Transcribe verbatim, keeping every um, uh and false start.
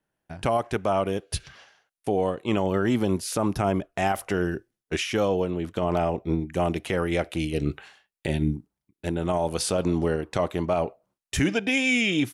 talked about it for, you know, or even sometime after a show and we've gone out and gone to karaoke and, and, and then all of a sudden we're talking about To the D